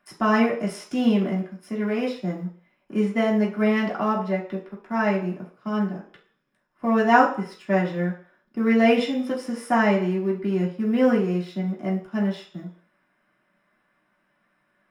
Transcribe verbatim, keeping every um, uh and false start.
inspire esteem and consideration is then the grand object of propriety of conduct. For without this treasure, the relations of society would be a humiliation and punishment.